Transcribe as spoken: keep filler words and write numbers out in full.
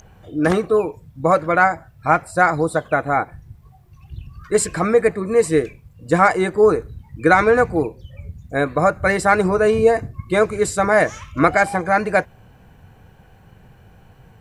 नहीं तो बहुत बड़ा हादसा हो सकता था। इस खम्भे के टूटने से जहां एक और ग्रामीणों को बहुत परेशानी हो रही है, क्योंकि इस समय मकर संक्रांति का